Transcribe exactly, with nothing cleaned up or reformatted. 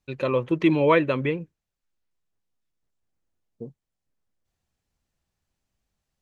El Call of Duty Mobile también.